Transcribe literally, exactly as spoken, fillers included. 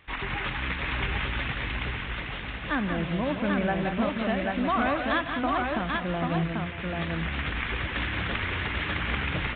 And there's more from the eleven o'clock show tomorrow at five past eleven.